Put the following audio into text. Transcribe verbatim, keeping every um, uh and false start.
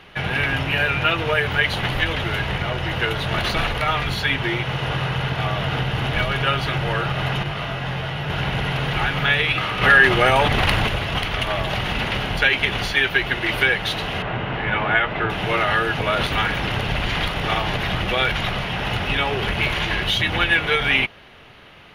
And then yet another way it makes me feel good, you know, because my son found the C B. Uh, you know, it doesn't work. Uh, I may very well uh, take it and see if it can be fixed, you know, after what I heard last night. Um, but, you know, he, she went into the